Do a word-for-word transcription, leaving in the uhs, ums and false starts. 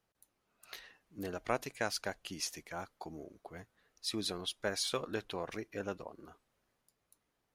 Nella pratica scacchistica, comunque, si usano spesso le torri e la donna.